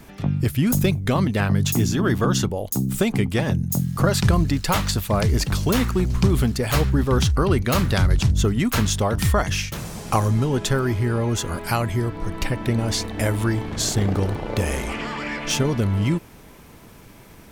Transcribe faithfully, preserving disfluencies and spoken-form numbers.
If you think gum damage is irreversible, think again. Crest Gum Detoxify is clinically proven to help reverse early gum damage so you can start fresh. Our military heroes are out here protecting us every single day. Show them you